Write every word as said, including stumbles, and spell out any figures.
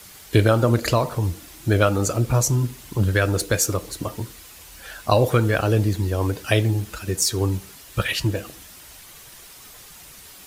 Wir werden damit klarkommen. Wir werden uns anpassen und wir werden das Beste daraus machen. Auch wenn wir alle in diesem Jahr mit einigen Traditionen brechen werden.